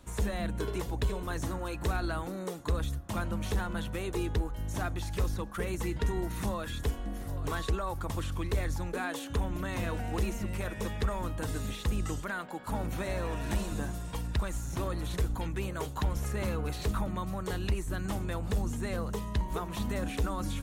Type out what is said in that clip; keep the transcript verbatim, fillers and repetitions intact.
Certo, tipo que um mais um é igual a um. Gosto quando me chamas baby boo. Sabes que eu sou crazy, tu foste mais louca por escolheres um gajo como eu. Por isso quero-te pronta, de vestido branco com véu. Linda, com esses olhos que combinam com o seu. És como a Mona Lisa no meu museu. Vamos ter os nossos